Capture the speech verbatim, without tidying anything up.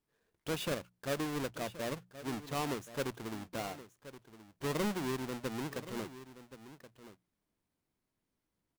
Treasure கருவூல காப்பாளர் will Sam's கருத்து வெளியிட்டார். தொடர்ந்து ஏறி வந்த மின் கட்டணம்